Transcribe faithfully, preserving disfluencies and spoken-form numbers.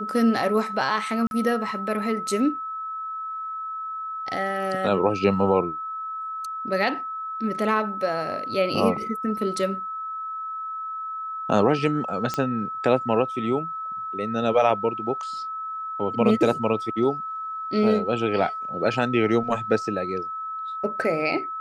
ممكن اروح بقى حاجة مفيدة، بحب اروح الجيم. انا أه. بروح الجيم برضه. بجد؟ بتلعب آه، يعني ايه اه، السيستم في الجيم؟ انا بروح الجيم مثلا ثلاث مرات في اليوم، لان انا بلعب برضه بوكس. فبتمرن مم. ثلاث مرات في اليوم. امم. فمبقاش غير ما بقاش عندي غير يوم واحد بس اللي اجازه. اوكي.